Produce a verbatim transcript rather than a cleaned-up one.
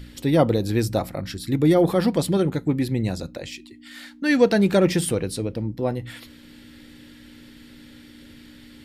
Что я, блядь, звезда франшиз. Либо я ухожу, посмотрим, как вы без меня затащите. Ну и вот они, короче, ссорятся в этом плане.